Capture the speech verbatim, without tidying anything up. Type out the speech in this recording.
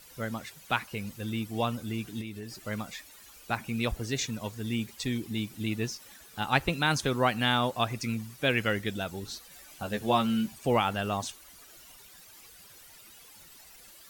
very much backing the League One league leaders, very much backing the opposition of the League Two league leaders. Uh, I think Mansfield right now are hitting very, very good levels. Uh, they've won four out of their last